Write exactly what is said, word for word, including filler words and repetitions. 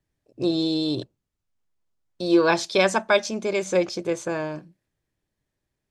E, e eu acho que essa parte interessante dessa,